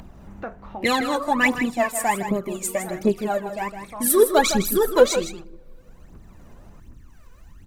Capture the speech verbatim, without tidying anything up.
به آنها کمک میکرد سر پا بایستند و تکرار میکرد زود باشید زود باشید.